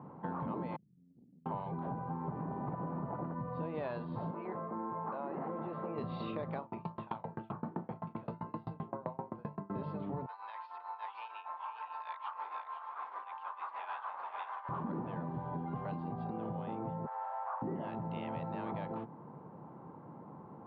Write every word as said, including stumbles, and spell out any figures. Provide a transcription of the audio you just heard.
I mean, punk. So yes, you uh, you just need to check out these towers, because this is where all the this is where the next next is actually actually. I'm gonna kill these guys with their presence in the wing. God damn it! Now we got.